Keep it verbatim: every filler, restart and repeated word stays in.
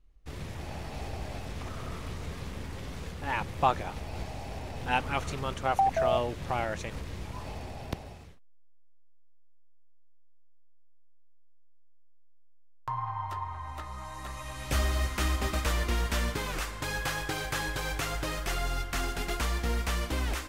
Ah, bugger. Um, Alpha Team one to Alpha Control, priority.